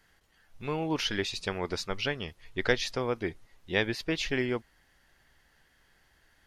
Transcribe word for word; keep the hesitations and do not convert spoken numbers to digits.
Мы улучшили систему водоснабжения и качество воды и обеспечили ее